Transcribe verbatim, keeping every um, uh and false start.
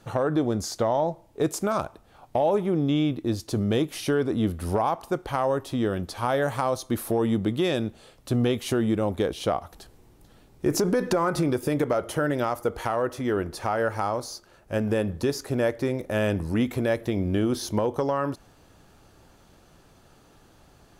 Hard to install? It's not. All you need is to make sure that you've dropped the power to your entire house before you begin to make sure you don't get shocked. It's a bit daunting to think about turning off the power to your entire house and then disconnecting and reconnecting new smoke alarms.